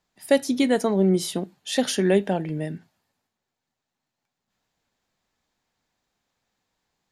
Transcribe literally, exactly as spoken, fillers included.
Fatigué d'attendre une mission, cherche l'œil par lui-même.